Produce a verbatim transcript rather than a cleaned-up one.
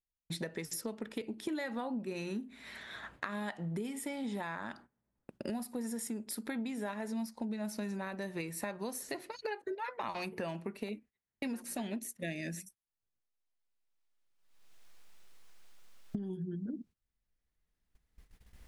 da pessoa, porque o que leva alguém a desejar umas coisas assim super bizarras, umas combinações nada a ver, sabe? Você foi uma grávida normal, então, porque tem umas que são muito estranhas. Uhum.